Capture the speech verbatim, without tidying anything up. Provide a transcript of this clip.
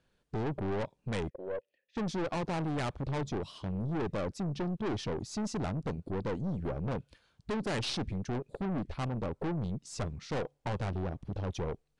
德国、美国，甚至澳大利亚葡萄酒行业的竞争对手新西兰等国的议员们，都在视频中呼吁他们的公民享受澳大利亚葡萄酒。